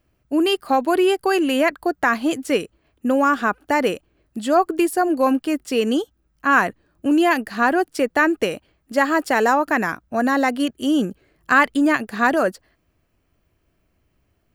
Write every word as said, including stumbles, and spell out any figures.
ᱩᱱᱤ ᱠᱷᱚᱵᱚᱨᱤᱭᱟᱹ ᱠᱚᱭ ᱞᱟᱹᱭᱟᱫ ᱠᱚ ᱛᱟᱦᱮᱸᱫ ᱡᱮ ᱱᱚᱣᱟ ᱦᱟᱯᱛᱟᱨᱮ ᱡᱚᱜᱚᱼᱫᱤᱥᱚᱢ ᱜᱚᱢᱠᱮ ᱪᱮᱱᱤ ᱟᱨ ᱩᱱᱤᱭᱟᱜ ᱜᱷᱟᱨᱚᱸᱡᱽ ᱪᱮᱛᱟᱱ ᱛᱮ ᱡᱟᱦᱟᱸ ᱪᱟᱞᱟᱣ ᱟᱠᱟᱱᱟ ᱚᱱᱟ ᱞᱟᱹᱜᱤᱫ ᱤᱧ ᱟᱨ ᱤᱧᱟᱹᱜ ᱜᱷᱟᱨᱚᱸᱡᱽ